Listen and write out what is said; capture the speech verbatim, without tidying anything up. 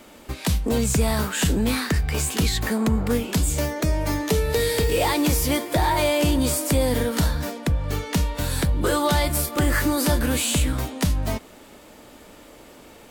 Нельзя уж мягкой слишком быть. Я не святая и не стерва, бывает вспыхну, загрущу.